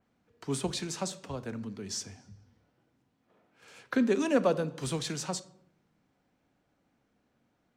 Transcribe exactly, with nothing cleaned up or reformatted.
부속실 사수파가 되는 분도 있어요. 그런데 은혜 받은 부속실 사수